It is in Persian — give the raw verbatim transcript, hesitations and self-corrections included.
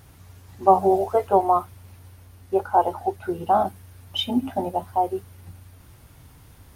با حقوق دو ماه یه کار خوب تو ایران چی میتونی بخری؟